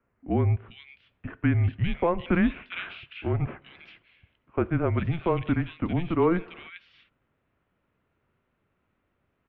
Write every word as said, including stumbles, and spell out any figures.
Und ich bin Infanterist und ich weiß nicht, haben wir Infanteristen unter uns?